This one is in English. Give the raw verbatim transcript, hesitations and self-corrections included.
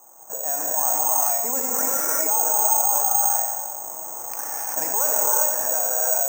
And why? He was preached of God. And he believed.